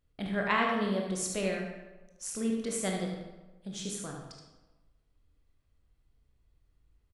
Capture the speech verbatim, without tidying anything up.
In her agony of despair, sleep descended, and she slept.